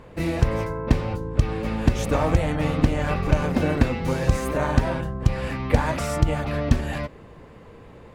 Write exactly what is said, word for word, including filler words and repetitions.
Что время неоправданно быстро, как снег.